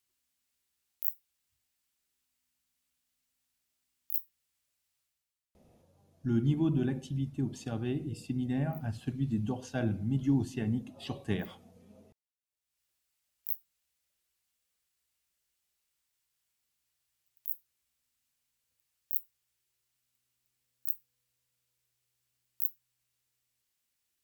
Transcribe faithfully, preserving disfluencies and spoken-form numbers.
Le niveau de l'activité observé est similaire à celui des dorsales médio-océaniques sur Terre.